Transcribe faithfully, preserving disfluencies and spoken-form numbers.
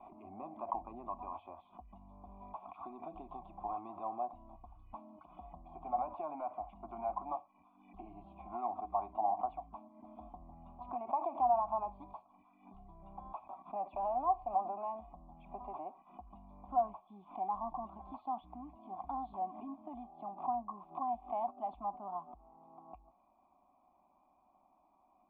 et même t'accompagner dans tes recherches. Tu connais pas quelqu'un qui pourrait m'aider en maths? C'était ma matière, les maths, je peux te donner un coup de main. Et si tu veux, on peut parler de temps d'orientation. Tu connais pas quelqu'un dans l'informatique? Naturellement, c'est mon domaine. Je peux t'aider. Toi aussi, fais la rencontre qui change tout sur un jeune une solution point gouv point fr slash mentorat.